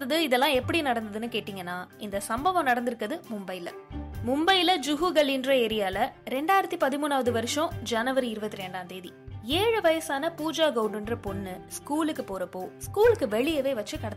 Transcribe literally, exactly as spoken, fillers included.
இதெல்லாம் எப்படி நடந்ததுன்னு கேட்டீங்கன்னா, இந்த சம்பவம் நடந்திருக்குது மும்பைல. மும்பைல ஜுஹு கலின்ற ஏரியால ரெண்டாயிரத்தி பதிமூணாவது வருஷம் ஜனவரி இருபத்தி ரெண்டாம் தேதி ஏழு வயசான பூஜா கவுடுன்ற பொண்ணு ஸ்கூலுக்கு போறப்போ ஸ்கூலுக்கு வெளியவே வச்சு கடத்த